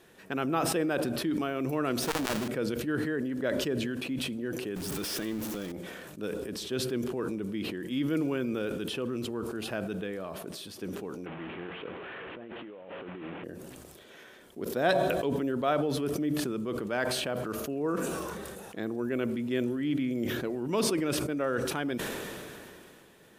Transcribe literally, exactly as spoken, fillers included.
And I'm not saying that to toot my own horn. I'm saying that because if you're here and you've got kids, you're teaching your kids the same thing. That it's just important to be here. Even when the, the children's workers have the day off, it's just important to be here. So thank you all for being here. With that, open your Bibles with me to the book of Acts chapter four. And we're going to begin reading. We're mostly going to spend our time in